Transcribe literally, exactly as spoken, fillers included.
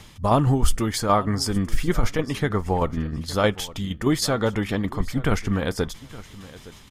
Bahnhofsdurchsagen sind viel verständlicher geworden, seit die Durchsager durch eine Computerstimme ersetzt.